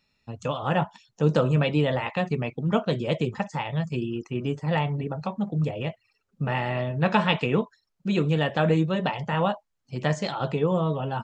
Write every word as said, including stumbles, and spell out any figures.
À, chỗ ở đâu. Tưởng tượng như mày đi Đà Lạt á, thì mày cũng rất là dễ tìm khách sạn á, thì thì đi Thái Lan, đi Bangkok nó cũng vậy á. Mà nó có hai kiểu. Ví dụ như là tao đi với bạn tao á, thì tao sẽ ở kiểu ờ, gọi là